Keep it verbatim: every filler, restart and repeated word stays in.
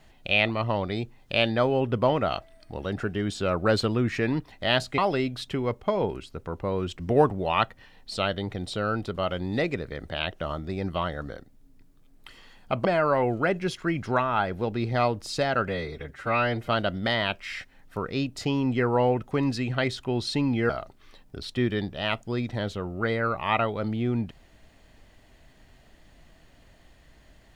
Ann Mahoney and Noel DeBona will introduce a resolution asking colleagues to oppose the proposed boardwalk, citing concerns about a negative impact on the environment. A Barrow Registry Drive will be held Saturday to try and find a match for eighteen-year-old Quincy High School senior. The student athlete has a rare autoimmune